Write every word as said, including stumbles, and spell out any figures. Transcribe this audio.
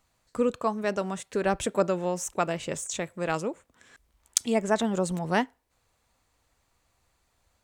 krótką wiadomość, która przykładowo składa się z trzech wyrazów. Jak zacząć rozmowę?